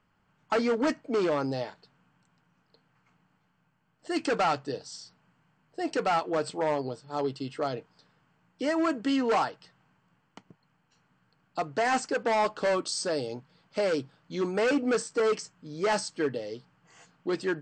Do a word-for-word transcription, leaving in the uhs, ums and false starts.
Are you with me on that? Think about this. Think about what's wrong with how we teach writing. It would be like a basketball coach saying, hey, you made mistakes yesterday with your